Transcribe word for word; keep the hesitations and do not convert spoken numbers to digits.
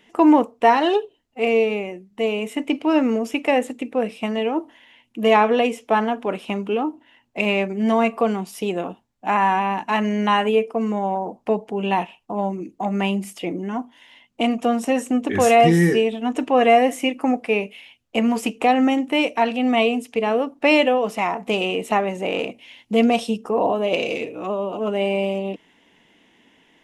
Como tal, eh, de ese tipo de música, de ese tipo de género, de habla hispana, por ejemplo, eh, no he conocido a, a nadie como popular o, o mainstream, ¿no? Entonces, no te Es podría que decir, no te podría decir como que eh, musicalmente alguien me haya inspirado, pero, o sea, de, sabes, de, de México o de, o, o de